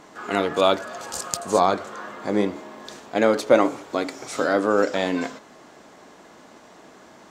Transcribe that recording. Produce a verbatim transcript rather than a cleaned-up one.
another vlog. Vlog. I mean, I know it's been like forever, and